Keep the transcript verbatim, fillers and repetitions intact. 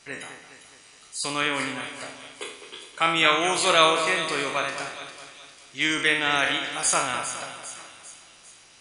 そのようになった。神は大空を天と呼ばれた。夕べがあり、朝があった。